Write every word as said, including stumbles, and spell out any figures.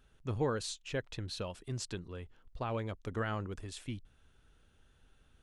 The horse checked himself instantly, plowing up the ground with his feet.